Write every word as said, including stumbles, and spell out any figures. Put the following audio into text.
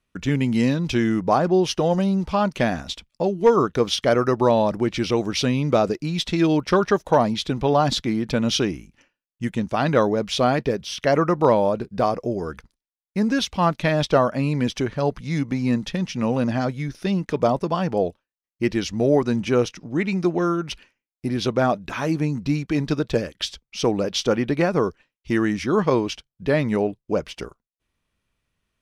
For tuning in to Bible Storming Podcast, a work of Scattered Abroad which is overseen by the East Hill Church of Christ in Pulaski, Tennessee. You can find our website at scattered abroad dot org. In this podcast, our aim is to help you be intentional in how you think about the Bible. It is more than just reading the words. It is about diving deep into the text. So let's study together. Here is your host, Daniel Webster.